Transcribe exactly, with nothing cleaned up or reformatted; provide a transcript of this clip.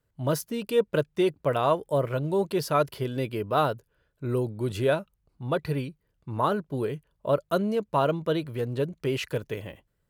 मस्ती के प्रत्येक पड़ाव और रंगों के साथ खेलने के बाद, लोग गुझिया, मठरी, मालपुए और अन्य पारंपरिक व्यंजन पेश करते हैं।